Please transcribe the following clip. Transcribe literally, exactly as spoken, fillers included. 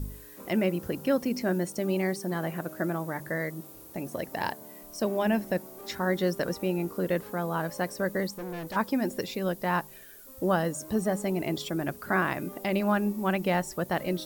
and maybe plead guilty to a misdemeanor, so now they have a criminal record, things like that. So one of the charges that was being included for a lot of sex workers in the documents that she looked at was possessing an instrument of crime. Anyone want to guess what that in-